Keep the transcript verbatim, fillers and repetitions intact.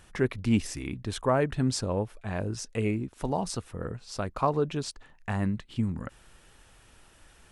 Friedrich Gysi described himself as a philosopher, psychologist, and humorist.